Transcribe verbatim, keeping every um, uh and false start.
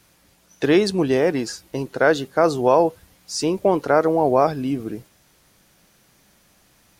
Três mulheres, em traje casual, se encontraram ao ar livre.